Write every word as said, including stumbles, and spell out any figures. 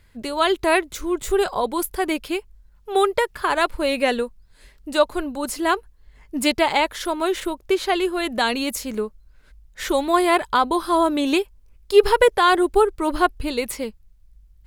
দেওয়ালটার ঝুরঝুরে অবস্থা দেখে মনটা খারাপ হয়ে গেল যখন বুঝলাম যেটা একসময় শক্তিশালী হয়ে দাঁড়িয়েছিল সময় আর আবহাওয়া মিলে কীভাবে তার ওপর প্রভাব ফেলেছে।